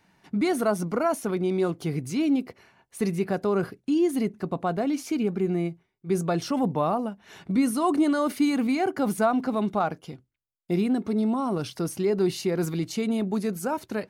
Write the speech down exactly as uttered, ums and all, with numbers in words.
без разбрасывания мелких денег, среди которых изредка попадались серебряные, без большого бала, без огненного фейерверка в замковом парке. Рина понимала, что следующее развлечение будет завтра,